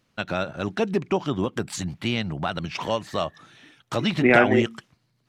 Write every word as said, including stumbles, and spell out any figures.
القد بتاخذ وقت سنتين وبعدها مش خالصة قضية التعويق. يعني